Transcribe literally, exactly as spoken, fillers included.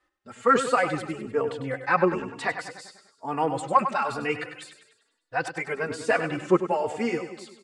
The first site is being built near Abilene, Texas, on almost one thousand acres. That's bigger than seventy football fields.